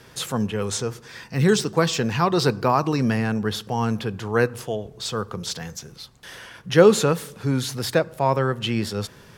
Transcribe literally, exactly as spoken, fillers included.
from Joseph. And here's the question: how does a godly man respond to dreadful circumstances? Joseph, who's the stepfather of Jesus,